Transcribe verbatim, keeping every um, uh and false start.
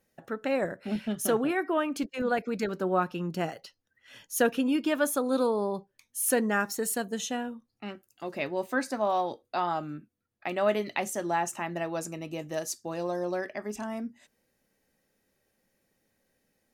prepare. So we are going to do like we did with The Walking Dead. So can you give us a little synopsis of the show? Okay. Well, first of all, um, I know I didn't, I said last time that I wasn't going to give the spoiler alert every time.